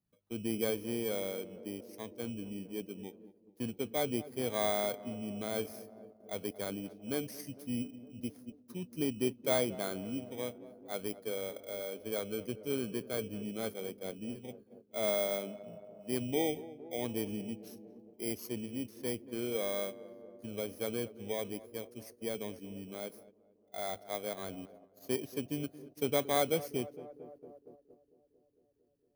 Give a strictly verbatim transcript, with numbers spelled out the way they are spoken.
peut dégager euh, des centaines de milliers de mots. Tu ne peux pas décrire euh, une image avec un livre. Même si tu décris tous les détails d'un livre avec, euh, euh, je veux dire, tous les détails d'une image avec un livre, euh, les mots ont des limites. Et ces limites fait que euh, tu ne vas jamais pouvoir décrire tout ce qu'il y a dans une image à, à travers un livre. C'est, c'est, une, c'est un paradoxe qui est